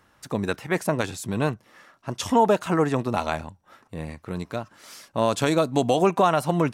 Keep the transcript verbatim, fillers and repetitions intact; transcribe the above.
겁니다. 태백산 가셨으면은 한 천오백 칼로리 정도 나가요. 예, 그러니까 어 저희가 뭐 먹을 거 하나 선물